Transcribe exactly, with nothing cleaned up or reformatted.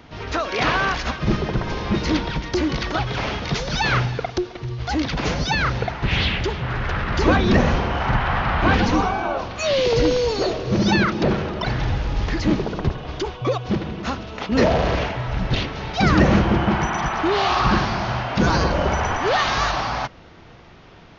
とりゃ